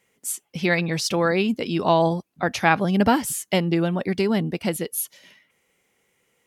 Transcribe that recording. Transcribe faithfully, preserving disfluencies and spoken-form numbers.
hearing your story that you all are traveling in a bus and doing what you're doing, because it's,